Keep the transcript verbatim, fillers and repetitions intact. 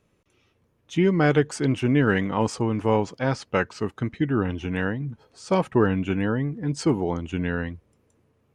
Geomatics engineering also involves aspects of computer engineering, software engineering, and civil engineering.